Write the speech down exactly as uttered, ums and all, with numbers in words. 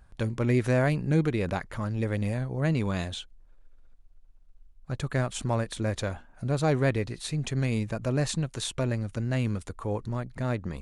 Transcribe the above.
Don't believe there ain't nobody of that kind living here or anywheres." I took out Smollett's letter, and as I read it, it seemed to me that the lesson of the spelling of the name of the court might guide me.